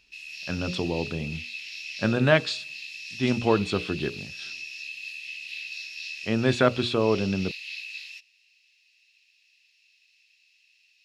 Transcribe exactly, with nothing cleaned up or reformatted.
and mental well-being. And the next, the importance of forgiveness. In this episode and in the